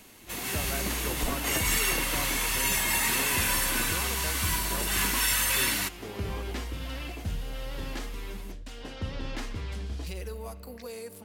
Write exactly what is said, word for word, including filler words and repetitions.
Here to walk away from